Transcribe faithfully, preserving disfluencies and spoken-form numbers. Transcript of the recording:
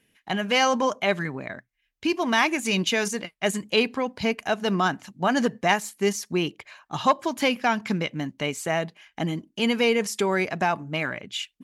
and available everywhere. People magazine chose it as an April pick of the month, one of the best this week. A hopeful take on commitment, they said, and an innovative story about marriage.